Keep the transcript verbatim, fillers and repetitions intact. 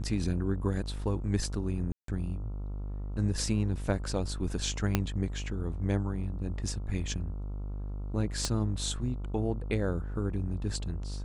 Tears and regrets float mistily in the stream, and the scene affects us with a strange mixture of memory and anticipation, like some sweet old air heard in the distance.